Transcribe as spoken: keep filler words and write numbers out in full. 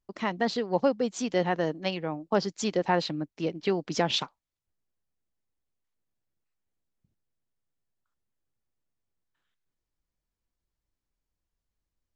不看，但是我会不会记得它的内容，或者是记得它的什么点就比较少。